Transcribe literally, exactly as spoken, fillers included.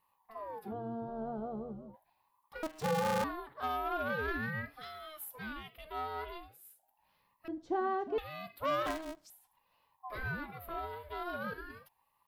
Tell, tell how he's making eyes and checking twice. Gonna find out.